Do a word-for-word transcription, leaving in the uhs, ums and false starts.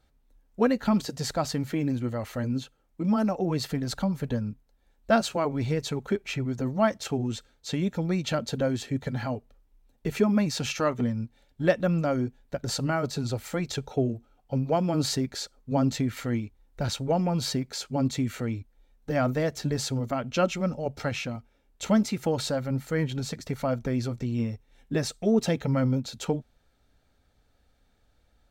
When it comes to discussing feelings with our friends, we might not always feel as confident. That's why we're here to equip you with the right tools so you can reach out to those who can help. If your mates are struggling, let them know that the Samaritans are free to call on one one six, one two three. That's one one six, one two three. They are there to listen without judgment or pressure, twenty-four seven, three hundred sixty-five days of the year. Let's all take a moment to talk.